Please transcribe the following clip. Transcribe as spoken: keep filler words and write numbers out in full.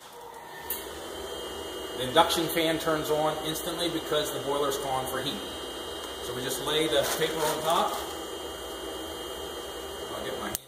The induction fan turns on instantly because the boiler's calling for heat. So we just lay the paper on top. I'll get my hand